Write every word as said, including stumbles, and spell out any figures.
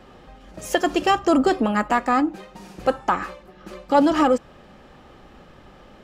Seketika Turgot mengatakan, "Peta, Kau Nur harus